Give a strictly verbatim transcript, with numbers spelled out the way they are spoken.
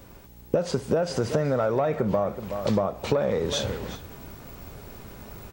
That's the, that's the thing that I like about, about plays.